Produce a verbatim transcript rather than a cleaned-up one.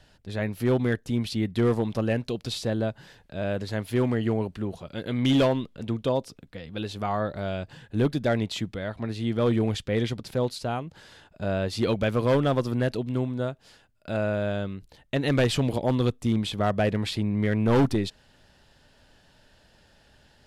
Er zijn veel meer teams die het durven om talenten op te stellen. Uh, er zijn veel meer jongere ploegen. Een, een Milan doet dat. Oké, okay, weliswaar uh, lukt het daar niet super erg. Maar dan zie je wel jonge spelers op het veld staan. Uh, zie je ook bij Verona, wat we net opnoemden. Uh, en, en bij sommige andere teams waarbij er misschien meer nood is.